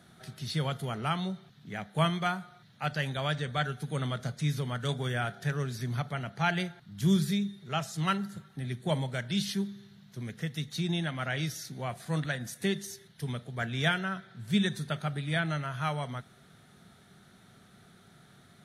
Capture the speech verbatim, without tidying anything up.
Hakikishia watu wa Lamu ya kwamba hata ingawaje bado tuko na matatizo madogo ya terrorism hapa na pale. Juzi, last month, nilikuwa Mogadishu. Tumeketi chini na marais wa frontline states. Tumekubaliana vile tutakabiliana na hawa